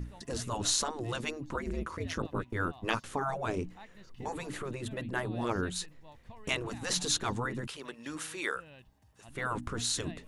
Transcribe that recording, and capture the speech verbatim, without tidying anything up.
as though some living, breathing creature were here, not far away, moving through these midnight waters. And with this discovery, there came a new fear, the fear of pursuit.